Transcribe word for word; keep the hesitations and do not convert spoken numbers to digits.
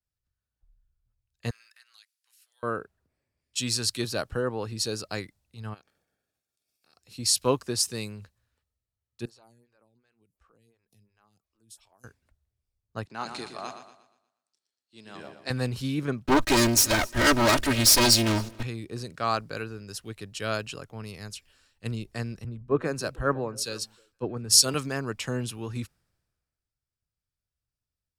And and like before Jesus gives that parable, he says, I you know, he spoke this thing desiring that all men would pray and, and not lose heart. Like not, not give up. up. You know. Yeah. And then he even bookends that parable after he says, you know, hey, isn't God better than this wicked judge? Like when he answers and he and, and he bookends that parable and says, but when the Son of Man returns, will he